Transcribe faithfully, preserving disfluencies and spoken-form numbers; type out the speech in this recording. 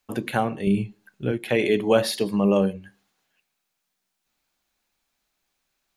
of the county, located west of Malone.